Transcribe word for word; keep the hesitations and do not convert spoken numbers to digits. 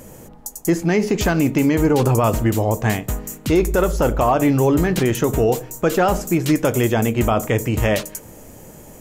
इस नई शिक्षा नीति में विरोधाभास भी बहुत हैं। एक तरफ सरकार इनरोलमेंट रेशो को पचास फीसदी तक ले जाने की बात कहती है,